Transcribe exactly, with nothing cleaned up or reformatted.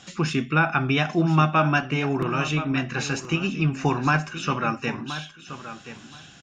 és possible enviar un mapa meteorològic mentre s'estigui informat sobre el temps.